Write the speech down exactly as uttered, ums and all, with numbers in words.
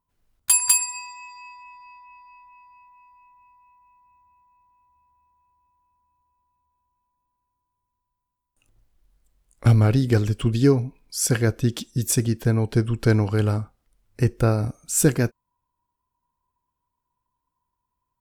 Amari galdetu dio, zergatik hitz egiten ote duten horrela, eta zergatik